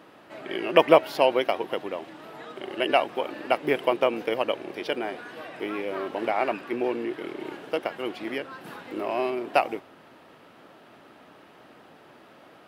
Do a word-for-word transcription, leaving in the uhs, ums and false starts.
nó độc lập so với cả Hội khỏe Phù Đồng. Lãnh đạo quận đặc biệt quan tâm tới hoạt động thể chất này, vì bóng đá là một cái môn như tất cả các đồng chí biết, nó tạo được